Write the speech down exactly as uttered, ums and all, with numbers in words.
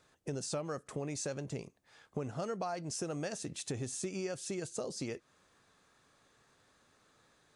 in the summer of twenty seventeen, when Hunter Biden sent a message to his C E F C associate